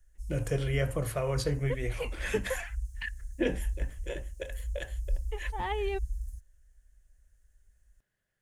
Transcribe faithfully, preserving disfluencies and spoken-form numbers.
No te rías, por favor, soy muy viejo. Ay,